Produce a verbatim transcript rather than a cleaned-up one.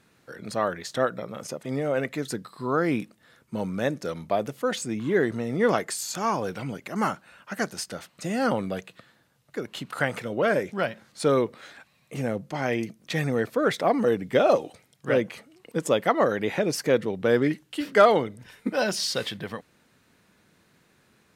It's already starting on that stuff, and, you know, and it gives a great momentum. By the first of the year, man, you're like solid. I'm like, I'm a, I got this stuff down. Like, I'm gonna keep cranking away. Right. So, you know, by January first, I'm ready to go. Right. Like, it's like I'm already ahead of schedule, baby. Keep going. That's such a different.